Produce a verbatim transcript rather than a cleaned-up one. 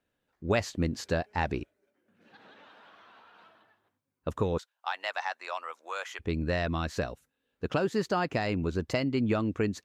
Westminster Abbey. Of course, I never had the honour of worshipping there myself. The closest I came was attending young Prince